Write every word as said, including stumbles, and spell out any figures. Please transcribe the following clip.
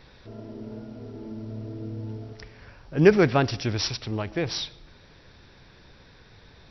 Another advantage of a system like this